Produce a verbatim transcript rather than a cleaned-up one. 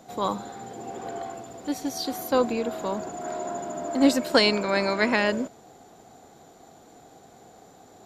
This is just so beautiful. And there's a plane going overhead.